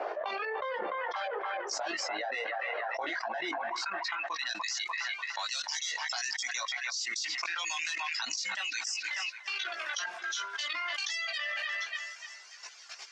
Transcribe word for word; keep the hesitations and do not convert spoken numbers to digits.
쌀 세 알에 거의 하나리 무슨 창고되냐는 듯이 버젓하게 쌀을 죽여 심심풀이로 먹는 강심장도 있습니다.